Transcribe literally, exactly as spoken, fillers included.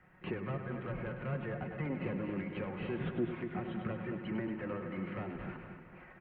Ceva pentru a se atrage atenția domnului Ceaușescu asupra sentimentelor din Franța.